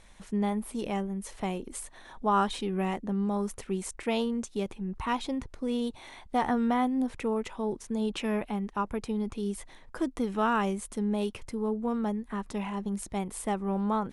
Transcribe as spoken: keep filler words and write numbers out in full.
of Nancy Ellen's face while she read the most restrained yet impassioned plea that a man of George Holt's nature and opportunities could devise to make to a woman after having spent several months